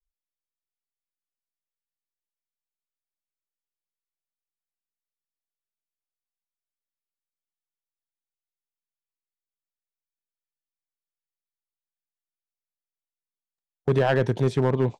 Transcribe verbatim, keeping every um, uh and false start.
ودي حاجة تتنسي برضه؟